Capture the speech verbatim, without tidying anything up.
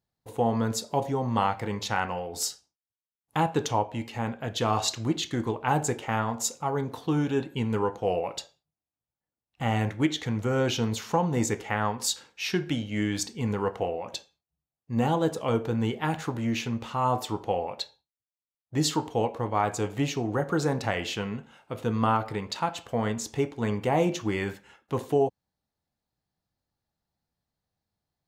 performance of your marketing channels. At the top, you can adjust which Google Ads accounts are included in the report, and which conversions from these accounts should be used in the report. Now let's open the Attribution Paths report. This report provides a visual representation of the marketing touchpoints people engage with before